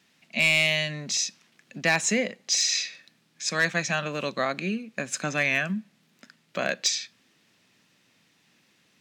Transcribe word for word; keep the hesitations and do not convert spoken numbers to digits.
And that's it. Sorry if I sound a little groggy. That's because I am. But